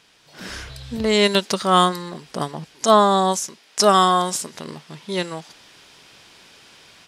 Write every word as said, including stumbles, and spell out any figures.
Lehne dran und dann noch das und das und dann machen wir hier noch